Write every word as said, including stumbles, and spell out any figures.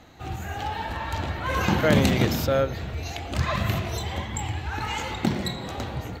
Probably need to get subbed.